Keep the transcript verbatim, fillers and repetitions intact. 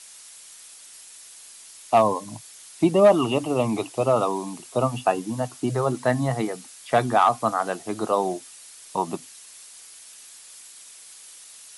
اه، في دول غير انجلترا، لو انجلترا مش عايزينك في دول تانية هي بتشجع اصلا على الهجرة و... وبت...